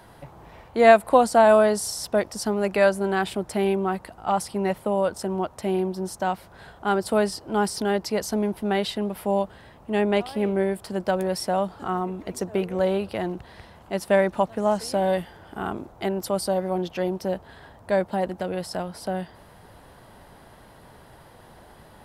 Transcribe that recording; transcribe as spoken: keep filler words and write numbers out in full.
Yeah, of course I always spoke to some of the girls in the national team, like asking their thoughts and what teams and stuff. Um, it's always nice to know to get some information before, you know, making a move to the W S L. Um, it's a big league and it's very popular, so um, and it's also everyone's dream to go play at the W S L. So.